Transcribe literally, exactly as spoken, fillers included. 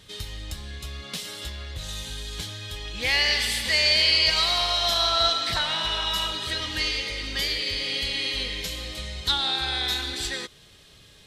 Yes, they all come to meet me.